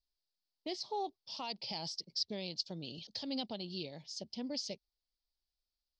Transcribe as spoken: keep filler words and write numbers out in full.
This whole podcast experience for me, coming up on a year, September sixth,